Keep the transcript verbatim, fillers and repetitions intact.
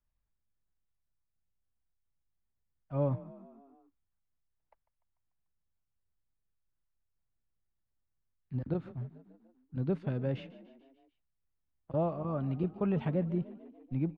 اه. نضيفها. نضيفها يا باشا. اه اه، نجيب كل الحاجات دي. نجيب